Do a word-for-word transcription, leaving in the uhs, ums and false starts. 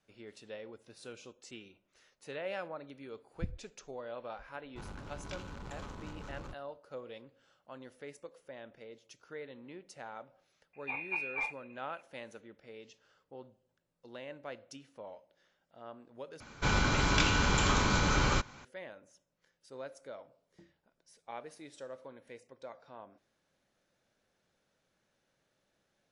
here today with the Social T. Today I want to give you a quick tutorial about how to use custom F B M L coding on your Facebook fan page to create a new tab where users who are not fans of your page will land by default. Um, what this fans. So let's go. So obviously you start off going to facebook dot com.